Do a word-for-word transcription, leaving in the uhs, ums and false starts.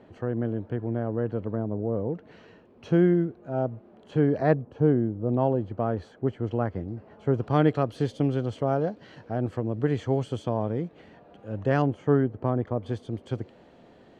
three million people now read it around the world, to, uh, to add to the knowledge base which was lacking through the Pony Club systems in Australia and from the British Horse Society uh, down through the Pony Club systems to the